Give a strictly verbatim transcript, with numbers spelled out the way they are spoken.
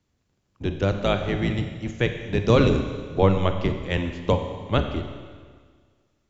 The data heavily affect the dollar, bond market and stock market.